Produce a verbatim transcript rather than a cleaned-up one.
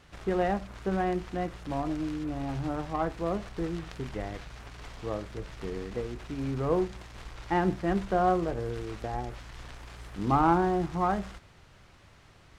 She left the ranch next morning, and her heart was true to Jack. 'Twas yesterday she wrote and sent the letter back. My heart